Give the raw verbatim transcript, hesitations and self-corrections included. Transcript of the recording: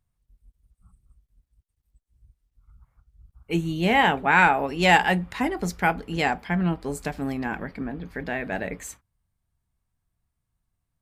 Yeah, wow. Yeah, uh, pineapple's probably, yeah, pineapple's definitely not recommended for diabetics.